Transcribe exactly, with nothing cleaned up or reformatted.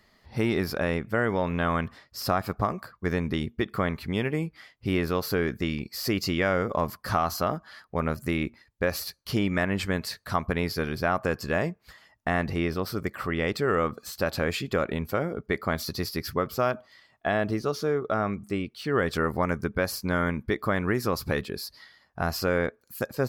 He is a very well-known cypherpunk within the Bitcoin community. He is also the C T O of Casa, one of the best key management companies that is out there today. And he is also the creator of Statoshi dot info, a Bitcoin statistics website. And he's also um, the curator of one of the best-known Bitcoin resource pages. Uh, so th-